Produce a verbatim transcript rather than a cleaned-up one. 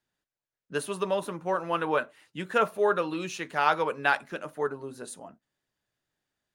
This was the most important one to win. You could afford to lose Chicago, but not you couldn't afford to lose this one.